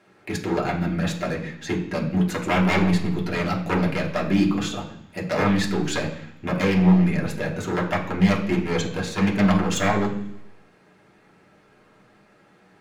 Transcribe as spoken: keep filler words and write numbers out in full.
tulla M M-mestari sitten, mutta sä oot vaan valmis niin treenaa kolme kertaa viikossa, että onnistuuko se? No ei mun mielestä, että sulla on pakko miettiä myös, että se mitä mä haluan saavuttaa,